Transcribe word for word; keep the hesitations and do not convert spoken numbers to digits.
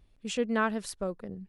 You should not have spoken.